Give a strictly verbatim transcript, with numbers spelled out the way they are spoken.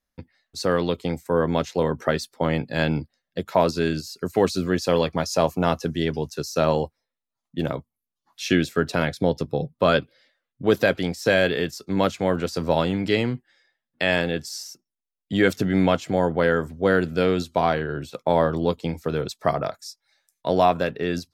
So are looking for a much lower price point, and it causes or forces a reseller like myself not to be able to sell, you know, shoes for ten x multiple. But with that being said, it's much more just a volume game, and it's you have to be much more aware of where those buyers are looking for those products. A lot of that is